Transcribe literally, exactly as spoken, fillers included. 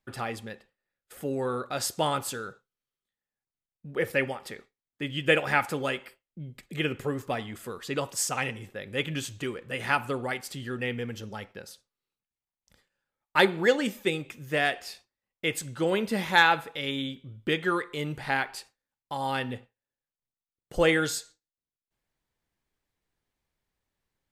advertisement for a sponsor if they want to. They, they don't have to like get it approved by you first. They don't have to sign anything. They can just do it. They have the rights to your name, image, and likeness. I really think that it's going to have a bigger impact on players